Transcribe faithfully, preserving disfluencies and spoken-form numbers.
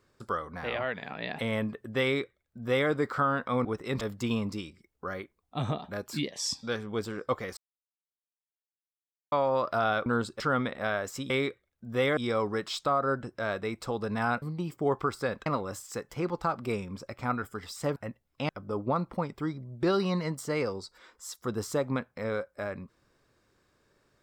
Hasbro now. They are now, yeah. And they they are the current owner with of D and D, right? Uh-huh. That's yes. The Wizard. Okay. So all uh, owners, interim uh, C E O, their C E O Rich Stoddard, uh, they told a ninety-four percent analysts at Tabletop Games accounted for seven of the one point three billion in sales for the segment uh, and